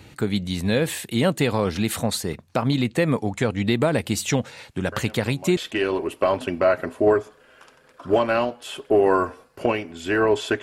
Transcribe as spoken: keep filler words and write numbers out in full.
covid dix-neuf et interroge les Français. Parmi les thèmes au cœur du débat, la question de la précarité.